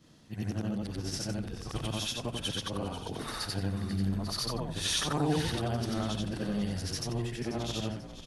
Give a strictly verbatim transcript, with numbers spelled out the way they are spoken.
Niedawno to występy do przedszkolaków celem gminy Moskwy. Szkoły na naszym terenie zespołu śpiewaczem